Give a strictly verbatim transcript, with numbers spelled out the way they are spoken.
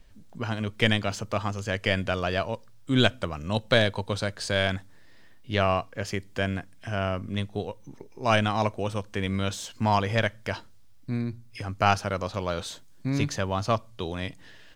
vähän niin kenen kanssa tahansa siellä kentällä ja yllättävän nopea kokoisekseen. Ja, ja sitten ää, niin kuin laina alku osoitti, niin myös maaliherkkä mm. ihan pääsarjatasolla, jos mm. sikseen vaan sattuu. Niin